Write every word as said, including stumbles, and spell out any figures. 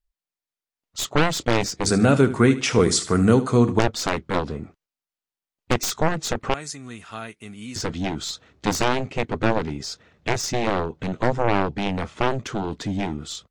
Squarespace is another great choice for no-code website building. It scored surprisingly high in ease of use, design capabilities, S E O, and overall being a fun tool to use.